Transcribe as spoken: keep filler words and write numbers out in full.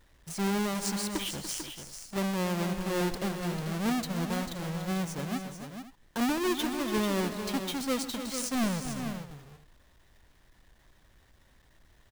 Zero suspicious when they are employed only in a mental without any reason. A knowledge of the world teaches us to discern them.